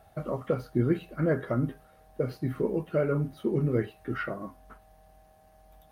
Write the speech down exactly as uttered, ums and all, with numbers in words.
Hat auch das Gericht anerkannt, dass die Verurteilung zu Unrecht geschah.